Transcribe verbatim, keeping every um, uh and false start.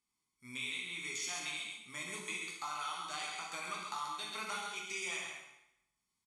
ਮੇਰੇ ਨਿਵੇਸ਼ਾਂ ਨੇ ਮੈਨੂੰ ਇੱਕ ਆਰਾਮਦਾਇਕ ਅਕਰਮਕ ਆਮਦਨ ਪ੍ਰਦਾਨ ਕੀਤੀ ਹੈ।